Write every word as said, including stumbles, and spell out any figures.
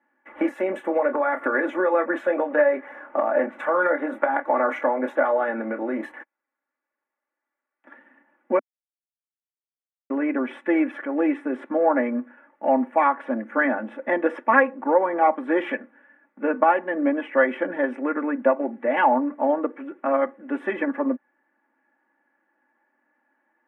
He seems to want to go after Israel every single day uh, and turn his back on our strongest ally in the Middle East. Well, leader Steve Scalise this morning on Fox and Friends, and despite growing opposition, the Biden administration has literally doubled down on the uh, decision from the